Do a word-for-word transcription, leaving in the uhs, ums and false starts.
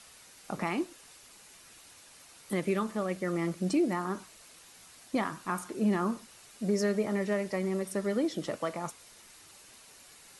Okay? And if you don't feel like your man can do that, yeah, ask, you know, these are the energetic dynamics of relationship. Like ask